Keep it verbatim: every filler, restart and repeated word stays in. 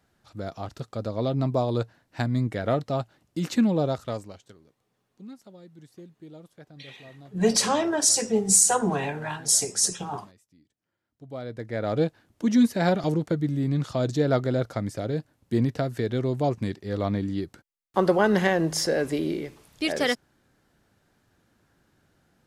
və artıq qadağalarla bağlı həmin qərar da ilkin olaraq razılaşdırılıb. Bundan savayı Brüssel Belarus vətəndaşlarına The time must have been somewhere around six o'clock. Bu barədə qərarı bu gün səhər Avropa Birliyinin Xarici Əlaqələr Komissarı Benita Ferrero-Waldner elan edib. On the one hand, uh, the Bir tərəf